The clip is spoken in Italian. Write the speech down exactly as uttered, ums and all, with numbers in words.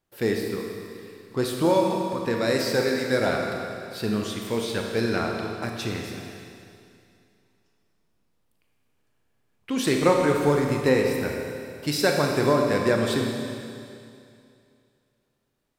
Festo: quest'uomo poteva essere liberato se non si fosse appellato a Cesare. Tu sei proprio fuori di testa. Chissà quante volte abbiamo sentito